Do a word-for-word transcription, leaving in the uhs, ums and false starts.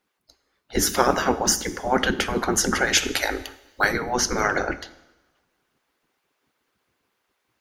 His father was deported to a concentration camp, where he was murdered.